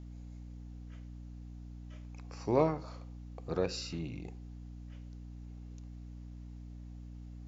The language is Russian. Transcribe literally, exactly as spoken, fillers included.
флаг россии.